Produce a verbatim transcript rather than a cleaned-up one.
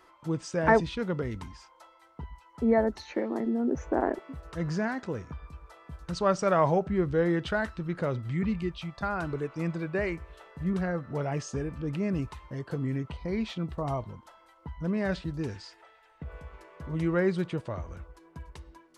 with sassy I, sugar babies. Yeah, that's true. I noticed that. Exactly. That's why I said I hope you're very attractive, because beauty gets you time, but at the end of the day, you have what I said at the beginning, a communication problem. Let me ask you this. Were you raised with your father?